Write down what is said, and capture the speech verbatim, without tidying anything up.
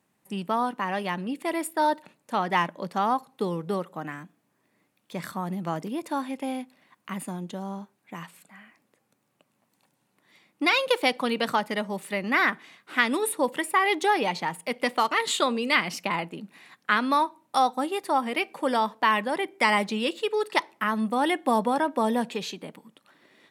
دیوار برایم میفرستاد تا در اتاق دور دور کنم که خانواده طاهره از آنجا رفتند. نه اینکه فکر کنی به خاطر حفره، نه، هنوز حفره سر جایش است. اتفاقا شومینه‌اش کردیم. اما آقای طاهره کلاهبردار درجه یکی بود که اموال بابا را بالا کشیده بود.